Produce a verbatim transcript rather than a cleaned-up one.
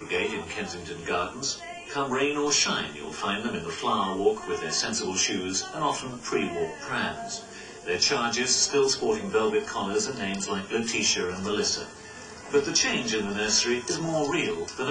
Gate in Kensington Gardens. Come rain or shine, you'll find them in the Flower Walk with their sensible shoes and often pre-walk prams. Their charges still sporting velvet collars and names like Letitia and Melissa. But the change in the nursery is more real than